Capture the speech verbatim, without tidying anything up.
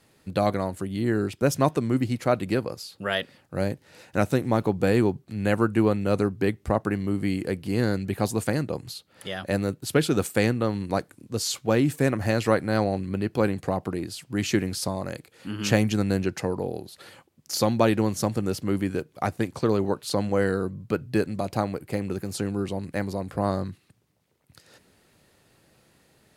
and dogging on for years. But that's not the movie he tried to give us. Right. Right. And I think Michael Bay will never do another big property movie again because of the fandoms. Yeah. And the, especially the fandom, like the sway fandom has right now on manipulating properties, reshooting Sonic, mm-hmm. changing the Ninja Turtles, somebody doing something in this movie that I think clearly worked somewhere but didn't by the time it came to the consumers on Amazon Prime.